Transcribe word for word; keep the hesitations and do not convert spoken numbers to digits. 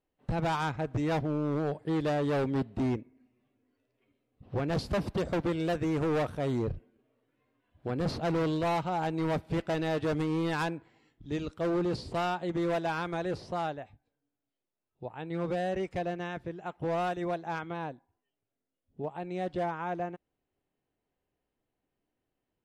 اتبع هديه إلى يوم الدين، ونستفتح بالذي هو خير، ونسأل الله أن يوفقنا جميعا للقول الصائب والعمل الصالح، وأن يبارك لنا في الأقوال والأعمال، وأن يجعلنا